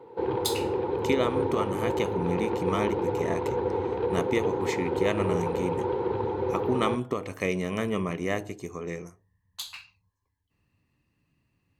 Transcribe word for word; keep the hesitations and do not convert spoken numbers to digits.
Kila mtu ana haki ya kumiliki mali peke yake na pia kwa kushirikiana na wengine. Hakuna mtu atakayenyang'anywa mali yake kiholela.